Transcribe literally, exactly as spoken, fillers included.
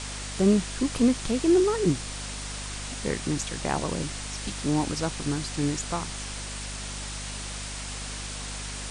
Then who can have taken the money? muttered Mister Galloway, speaking what was uppermost in his thoughts.